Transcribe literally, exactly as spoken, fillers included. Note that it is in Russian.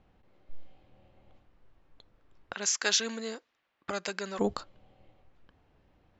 расскажи мне про таганрог